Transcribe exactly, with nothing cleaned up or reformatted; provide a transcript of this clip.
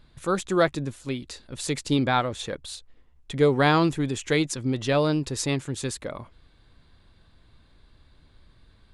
first directed the fleet of sixteen battleships to go round through the Straits of Magellan to San Francisco.